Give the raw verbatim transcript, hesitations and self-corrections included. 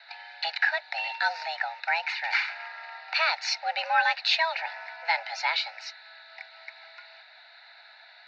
It could be a legal breakthrough. Pets would be more like children than possessions.